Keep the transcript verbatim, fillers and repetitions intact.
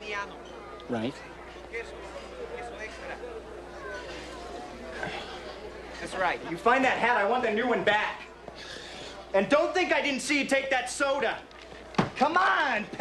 Right. That's right. You find that hat, I want the new one back. And don't think I didn't see you take that soda. Come on!